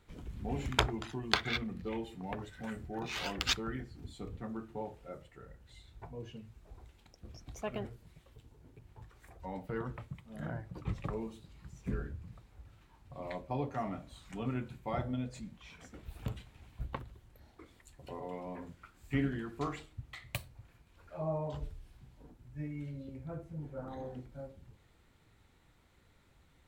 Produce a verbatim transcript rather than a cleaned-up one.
Motion to approve the payment of bills from August twenty-fourth, August thirtieth, and September twelfth abstracts. Motion. Second. All in favor? Aye. Opposed? Carried. Uh, public comments, limited to five minutes each. Um, Peter, you're first. Um, the Hudson Valley,